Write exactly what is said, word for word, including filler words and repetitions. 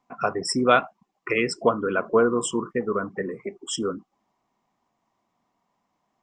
adhesiva, que es cuando el acuerdo surge durante la ejecución.